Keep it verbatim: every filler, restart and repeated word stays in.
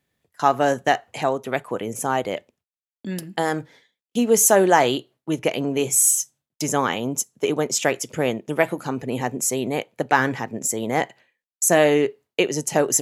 cover that held the record inside it. Mm. Um, he was so late with getting this designed that it went straight to print. The record company hadn't seen it. The band hadn't seen it. So it was a total